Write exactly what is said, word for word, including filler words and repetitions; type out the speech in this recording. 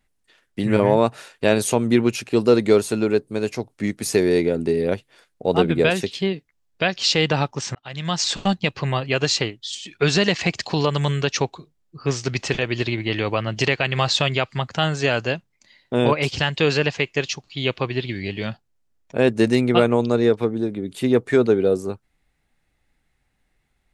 Bilmiyorum Yani ama yani son bir buçuk yılda da görsel üretmede çok büyük bir seviyeye geldi A I. O da bir abi gerçek. belki belki şeyde haklısın. Animasyon yapımı ya da şey s- özel efekt kullanımında çok hızlı bitirebilir gibi geliyor bana. Direkt animasyon yapmaktan ziyade o Evet. eklenti özel efektleri çok iyi yapabilir gibi geliyor. Evet, dediğin gibi Ha, hani onları yapabilir gibi ki yapıyor da biraz da.